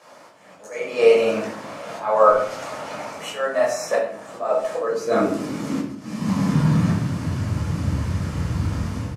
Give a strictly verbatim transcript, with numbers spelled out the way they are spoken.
radiating our pureness and love towards them.